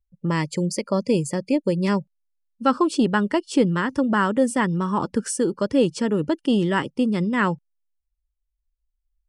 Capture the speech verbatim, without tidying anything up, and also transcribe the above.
mà chúng sẽ có thể giao tiếp với nhau. Và không chỉ bằng cách chuyển mã thông báo đơn giản mà họ thực sự có thể trao đổi bất kỳ loại tin nhắn nào.